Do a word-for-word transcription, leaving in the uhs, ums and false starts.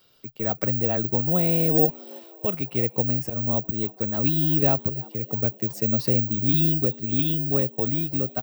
que quiere aprender algo nuevo, porque quiere comenzar un nuevo proyecto en la vida, porque quiere convertirse, no sé, en bilingüe, trilingüe, políglota.